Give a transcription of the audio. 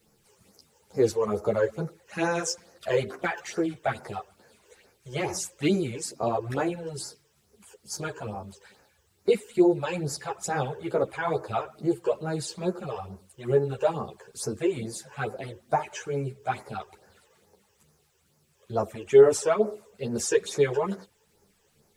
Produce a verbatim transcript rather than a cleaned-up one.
here's one I've got open, has a battery backup. Yes, these are mains smoke alarms. If your mains cuts out, you've got a power cut, you've got no smoke alarm. You're in the dark. So these have a battery backup. Lovely Duracell in the six-year one.